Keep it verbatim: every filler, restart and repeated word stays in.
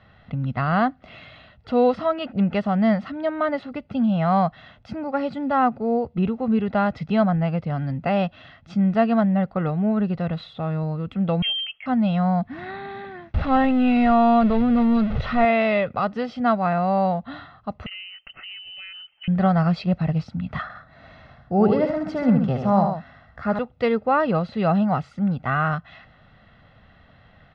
됩니다. 조성익님께서는 삼 년 만에 소개팅해요. 친구가 해준다 하고 미루고 미루다 드디어 만나게 되었는데 진작에 만날 걸 너무 오래 기다렸어요. 요즘 너무 하네요. 다행이에요. 너무너무 잘 맞으시나 봐요. 앞으로 만들어 나가시길 바라겠습니다. 오일삼칠님께서 가족들과 여수 여행 왔습니다.